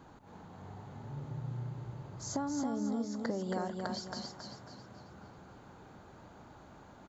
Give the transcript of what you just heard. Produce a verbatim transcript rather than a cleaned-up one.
Самая низкая яркость.